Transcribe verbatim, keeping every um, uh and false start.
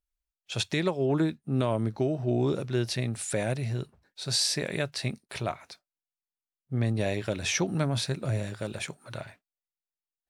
Så stille og roligt, når mit gode hoved er blevet til en færdighed, så ser jeg ting klart. Men jeg er i relation med mig selv, og jeg er i relation med dig.